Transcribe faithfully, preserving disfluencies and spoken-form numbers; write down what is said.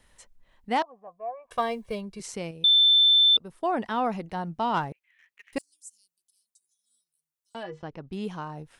That was a very fine thing to say. But before an hour had gone by, the filler's head began to hum and buzz like a beehive.